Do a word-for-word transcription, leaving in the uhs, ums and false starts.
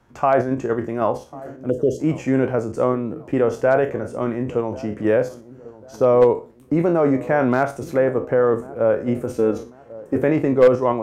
ties into everything else. And of course, each unit has its own pedostatic and its own internal G P S. So even though you can master slave a pair of uh, ephyses, if anything goes wrong